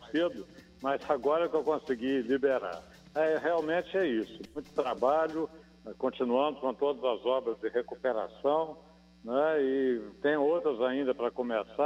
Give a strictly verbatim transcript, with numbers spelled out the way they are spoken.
cedo, mas agora que eu consegui liberar. É, realmente é isso, muito trabalho, continuando com todas as obras de recuperação, né, e tem outras ainda para começar.